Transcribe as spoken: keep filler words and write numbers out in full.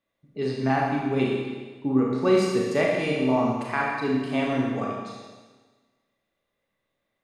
is Matthew Wade, who replaced the decade-long captain Cameron White.